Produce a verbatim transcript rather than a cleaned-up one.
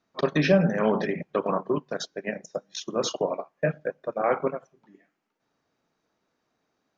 quattordicenne Audrey, dopo una brutta esperienza vissuta a scuola, è affetta da agorafobia.